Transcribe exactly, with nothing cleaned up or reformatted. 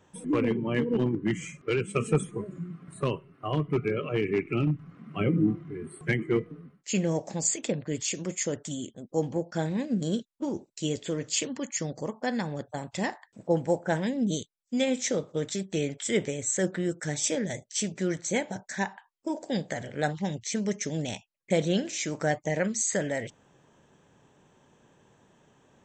for my own wish, very successful. So now today I return my own place. Thank you. Kino konsekem gri chimbucho ki gombokang ni u kietsur chimbuchung korkana watanta gombokang ni necho doji den zube segyu kashela chibyur zeba ka hukungtar lamhong chimbuchung ne pering shuga daram salar